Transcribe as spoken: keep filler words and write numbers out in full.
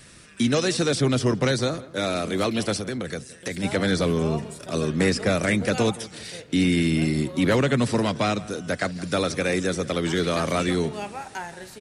I no deixa de ser una sorpresa eh, arribar al mes de setembre, que tècnicament és el, el mes que arrenca tot, i, i veure que no forma part de cap de les graelles de televisió i de la ràdio